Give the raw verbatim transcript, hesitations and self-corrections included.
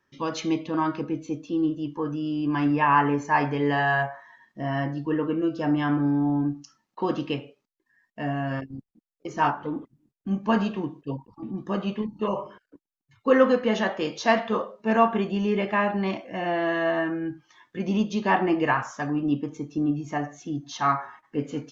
Poi ci mettono anche pezzettini tipo di maiale, sai, del, eh, di quello che noi chiamiamo codiche. Eh, esatto, un po' di tutto, un po' di tutto quello che piace a te. Certo, però predilire carne, ehm, prediligi carne grassa, quindi pezzettini di salsiccia, pezzettini